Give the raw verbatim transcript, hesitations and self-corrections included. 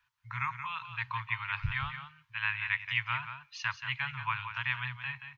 Grupo de configuración de la directiva se aplican voluntariamente